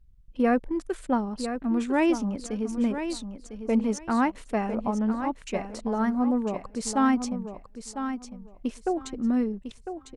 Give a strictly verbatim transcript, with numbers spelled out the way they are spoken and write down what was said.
He opened the flask and was raising it to his lips when his eye fell on an object lying on the rock beside him. He thought it moved,